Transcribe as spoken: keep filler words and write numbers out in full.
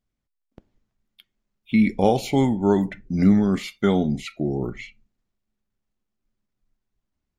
He also wrote numerous film scores.